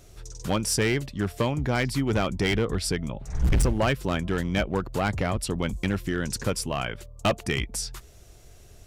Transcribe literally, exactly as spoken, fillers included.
Once saved, your phone guides you without data or signal. It's a lifeline during network blackouts or when interference cuts live. Updates.